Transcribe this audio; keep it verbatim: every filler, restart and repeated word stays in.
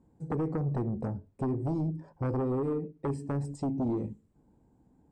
Mi estas tre kontenta, ke vi ree estas ĉi tie.